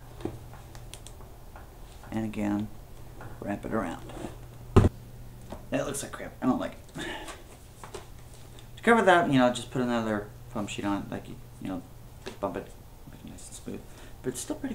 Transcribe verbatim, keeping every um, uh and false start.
And again, wrap it around. That looks like crap. I don't like it. To cover that, you know, just put another foam sheet on, like, you know, bump it, make it nice and smooth. But it's still pretty